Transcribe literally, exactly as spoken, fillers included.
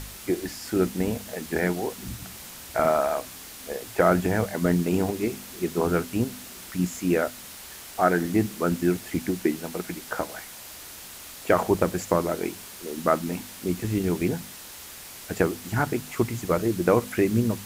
इस सूरत में जो है वो चार्ज जो है अमेंड नहीं होंगे। ये दो हज़ार तीन पी सी आर एल जिद one zero three to page number पे लिखा हुआ है। चाकूता पिस्तौल आ गई बाद में, नीचे चीज़ हो गई ना। अच्छा, यहाँ पे एक छोटी सी बात है, विदाउट फ्रेमिंग ऑफ